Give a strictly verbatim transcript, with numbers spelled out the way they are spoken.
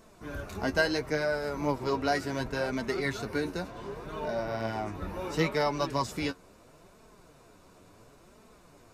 Uiteindelijk uh, mogen we heel blij zijn met, uh, met de eerste punten. Uh, zeker omdat we als vier